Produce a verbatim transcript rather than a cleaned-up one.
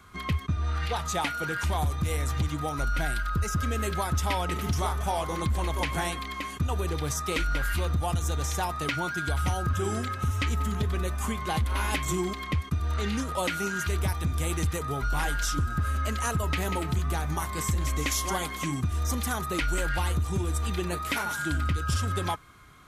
Watch out for the crawdads when you on a bank. They scheming, they watch hard if you drop hard on the corner of a bank. No way to escape the flood waters of the south that run through your home, dude. If you live in a creek like I do. In New Orleans, they got them gators that will bite you. In Alabama, we got moccasins that strike you. Sometimes they wear white hoods, even the cops do. The truth in my